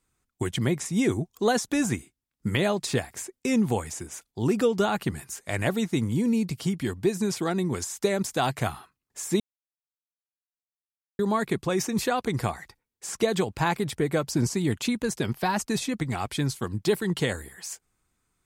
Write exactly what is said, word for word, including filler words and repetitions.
which makes you less busy. Mail checks, invoices, legal documents, and everything you need to keep your business running with Stamps dot com. See your marketplace and shopping cart. Schedule package pickups and see your cheapest and fastest shipping options from different carriers.